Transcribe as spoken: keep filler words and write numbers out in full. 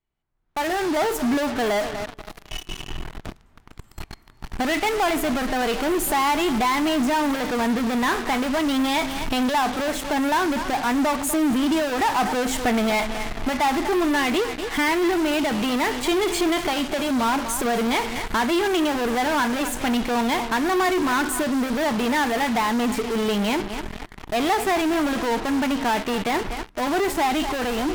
balloon girls blue color. Return policy பொறுத்த வரைக்கும் sorry டேமேஜா உங்களுக்கு வந்ததுன்னா கண்டிப்பா நீங்க எங்களை அப்ரோச் பண்ணலாம். வித் அன்பாக்சிங் வீடியோவோட அப்ரோச் பண்ணுங்க. பட் அதுக்கு முன்னாடி ஹேண்ட்லூம் மேட் அப்படின்னா சின்ன சின்ன கைத்தறி மார்க்ஸ் வருங்க. அதையும் நீங்க ஒரு தடவை அனலைஸ் பண்ணிக்கோங்க. அந்த மாதிரி மார்க்ஸ் இருந்தது அப்படின்னா அதெல்லாம் டேமேஜ் இல்லைங்க. எல்லா சாரியுமே உங்களுக்கு ஓபன் பண்ணி காட்டிட்டேன். ஒவ்வொரு சாரி கூடயும்